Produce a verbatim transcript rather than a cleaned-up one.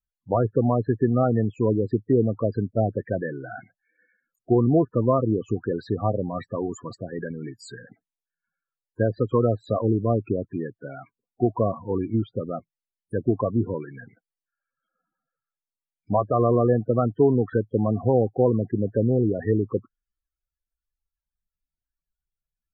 Vaihtomaisesti nainen suojasi pienokaisen päätä kädellään, kun musta varjo sukelsi harmaasta usvasta heidän ylitseen. Tässä sodassa oli vaikea tietää, kuka oli ystävä ja kuka vihollinen. Matalalla lentävän tunnuksettoman H kolmekymmentäneljä helikopterin